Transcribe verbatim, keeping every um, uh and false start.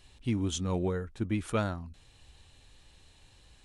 He was nowhere to be found.